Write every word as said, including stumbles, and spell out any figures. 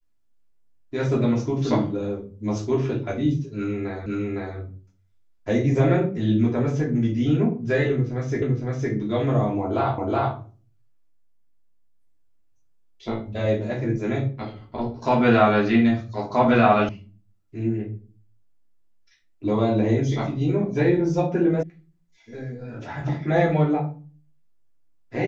يا اسطى ده مذكور في صح. ال- مذكور في الحديث ان ان هيجي زمن المتمسك بدينه زي المتمسك المتمسك بجمرة مولعة مولعة، صح. ده هيبقى آخر الزمان. قد قبض على دينه، قد قبض على. مم. اللي هو اللي هيمسك في صح. دينه زي بالظبط اللي ماسك آه، في حماية مولعة.